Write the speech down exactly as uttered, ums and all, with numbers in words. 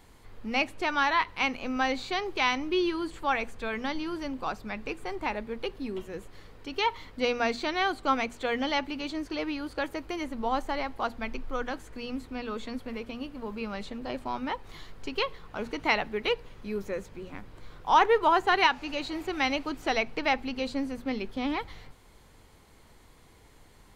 Next है हमारा N emulsion can be used for external use in cosmetics and therapeutic uses. ठीक है, जो इमल्शन है उसको हम एक्सटर्नल एप्लीकेशंस के लिए भी यूज़ कर सकते हैं, जैसे बहुत सारे आप कॉस्मेटिक प्रोडक्ट्स, क्रीम्स में, लोशंस में देखेंगे कि वो भी इमल्शन का ही फॉर्म है। ठीक है, और उसके थेराप्यूटिक यूजेस भी हैं। और भी बहुत सारे एप्लीकेशंस हैं, मैंने कुछ सेलेक्टिव एप्लीकेशंस इसमें लिखे हैं।